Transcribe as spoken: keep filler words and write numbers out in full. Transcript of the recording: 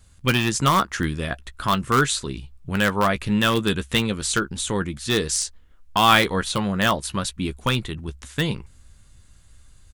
But it is not true that, conversely, whenever I can know that a thing of a certain sort exists, I or someone else must be acquainted with the thing.